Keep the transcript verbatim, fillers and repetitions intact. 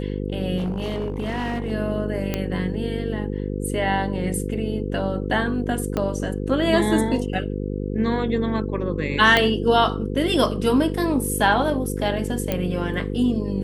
En el diario de Daniela se han escrito tantas cosas. ¿Tú le llegaste a No, escuchar? no, yo no me acuerdo de eso. Ay, wow, te digo, yo me he cansado de buscar esa serie, Joana, y